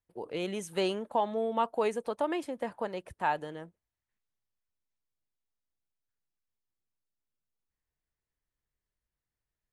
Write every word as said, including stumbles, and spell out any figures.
o- eles veem como uma coisa totalmente interconectada, né?